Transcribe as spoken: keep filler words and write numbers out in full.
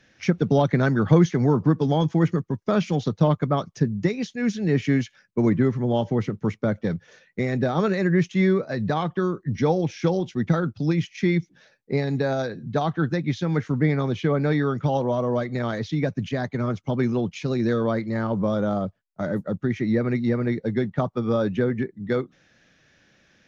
Chip the Block, and I'm your host, and we're a group of law enforcement professionals to talk about today's news and issues, but we do it from a law enforcement perspective. And uh, I'm going to introduce to you uh, Doctor Joel Schultz, retired police chief. And uh, Doctor, thank you so much for being on the show. I know you're in Colorado right now. I see you got the jacket on. It's probably a little chilly there right now, but uh, I, I appreciate you having a, you having a, a good cup of uh, Joe Go.